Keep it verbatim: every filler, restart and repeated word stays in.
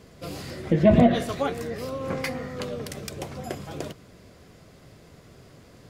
Dapat